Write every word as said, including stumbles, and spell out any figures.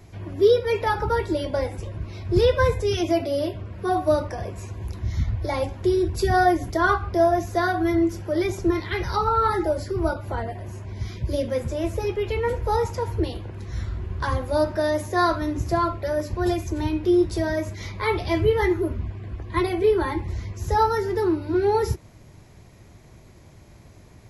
We will talk about Labour's Day. Labour's Day is a day for workers like teachers, doctors, servants, policemen and all those who work for us. Labour's Day is celebrated on first of May. Our workers, servants, doctors, policemen, teachers and everyone who and everyone serve us with the most